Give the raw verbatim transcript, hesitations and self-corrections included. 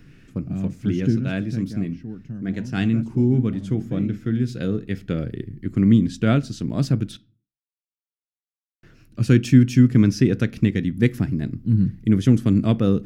for, for flere, så der er ligesom sådan en, man kan tegne en kurve, hvor de to fonde følges ad efter økonomiens størrelse, som også har betydning. Og så i tyve tyve kan man se, at der knækker de væk fra hinanden. Mm-hmm. Innovationsfonden opad